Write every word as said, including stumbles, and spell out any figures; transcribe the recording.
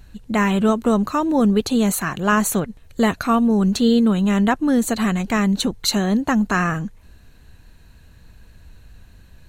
ได้รวบรวมข้อมูลวิทยาศาสตร์ล่าสุดและข้อมูลที่หน่วยงานรับมือสถานการณ์ฉุกเฉินต่างๆ